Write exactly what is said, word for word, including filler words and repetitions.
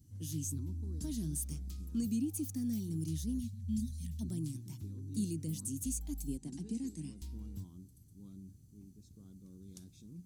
Жизнь. Пожалуйста, наберите в тональном режиме номер абонента или дождитесь ответа оператора.